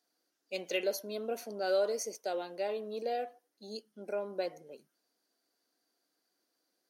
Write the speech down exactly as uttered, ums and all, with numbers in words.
Entre los miembros fundadores estaban Gary Miller y Ron Bentley.